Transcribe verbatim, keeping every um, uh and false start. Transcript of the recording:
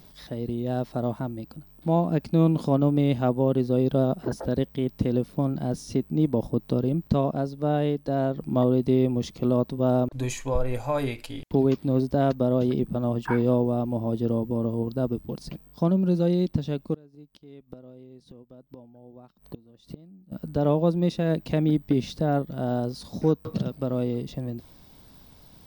خیریه فراهم میکنند. ما اکنون خانم هوا رضایی را از طریق تلفن از سیدنی با خود داریم تا از وی در مورد مشکلات و دشواری هایی که کووید نوزده برای پناهجویان و مهاجران بار آورده بپرسیم. خانم رضایی، تشکر از اینکه برای صحبت با ما وقت گذاشتین. در آغاز میشه کمی بیشتر از خود برای شنوندگان